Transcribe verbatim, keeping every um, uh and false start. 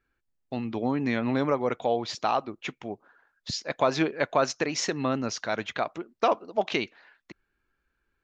Rondônia, eu não lembro agora qual o estado, tipo, é quase, é quase três semanas, cara, de carro. Tá, ok,